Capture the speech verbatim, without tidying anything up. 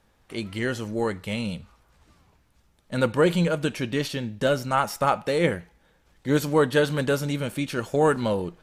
a Gears of War game. And the breaking of the tradition does not stop there. Gears of War Judgment doesn't even feature horde mode.